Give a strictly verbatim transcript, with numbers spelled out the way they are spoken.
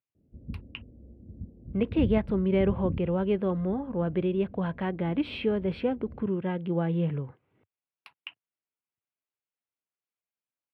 Nĩkĩ gĩatũmire rũhonge rwa gĩthomo rwambĩrĩrie kũhaka ngari ciothe cia thukuru rangi wa yellow?